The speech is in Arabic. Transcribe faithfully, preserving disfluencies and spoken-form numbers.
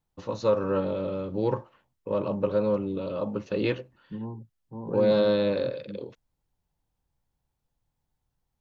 في أثر آه، بور، اللي هو الأب الغني والأب الفقير. مم. مم. و... ايوه ايوه.